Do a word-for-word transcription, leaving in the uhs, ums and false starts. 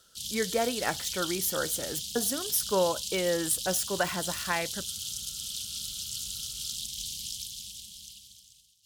you're getting extra resources. A Zoom school is a school that has a high